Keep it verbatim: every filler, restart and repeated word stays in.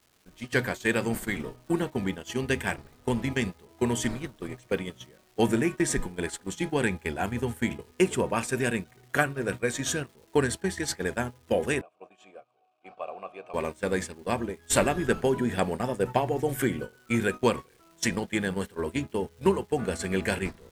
Salchicha casera Don Filo, una combinación de carne, condimento, conocimiento y experiencia. O deleítese con el exclusivo arenque Lami Don Filo, hecho a base de arenque, carne de res y cerdo, con especias que le dan poder afrodisíaco. Y para una dieta balanceada y saludable, salami de pollo y jamonada de pavo Don Filo. Y recuerde, si no tiene nuestro loguito, no lo pongas en el carrito.